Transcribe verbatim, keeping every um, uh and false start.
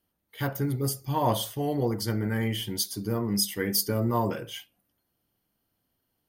Captains must pass formal examinations to demonstrate their knowledge.